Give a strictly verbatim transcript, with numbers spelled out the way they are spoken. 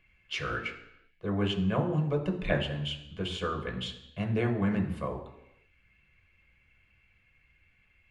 church, there was no one but the peasants, the servants, and their womenfolk.